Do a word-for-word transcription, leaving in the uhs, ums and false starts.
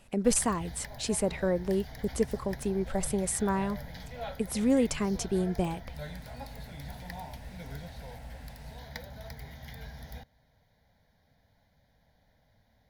And besides, she said hurriedly, with difficulty repressing a smile, it's really time to be in bed.